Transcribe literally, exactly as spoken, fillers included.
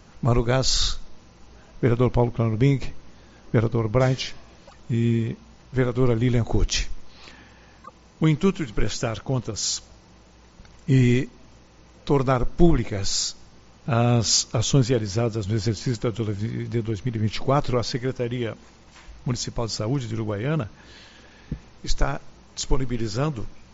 Marugás, vereador Paulo Clanubing, vereador Bright e vereadora Lilian Cucci. O intuito de prestar contas e tornar públicas as ações realizadas no exercício de dois mil e vinte e quatro, a Secretaria Municipal de Saúde de Uruguaiana está disponibilizando